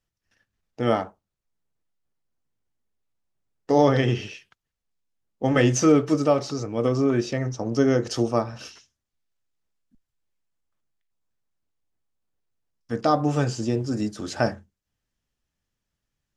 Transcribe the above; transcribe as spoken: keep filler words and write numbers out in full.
对吧？对，我每一次不知道吃什么，都是先从这个出发。对，大部分时间自己煮菜。